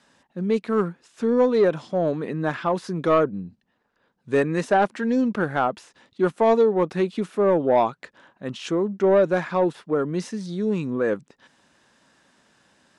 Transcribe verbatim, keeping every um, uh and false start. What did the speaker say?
and make her thoroughly at home in the house and garden. Then this afternoon, perhaps, your father will take you for a walk, and show Dora the house where Missus Ewing lived.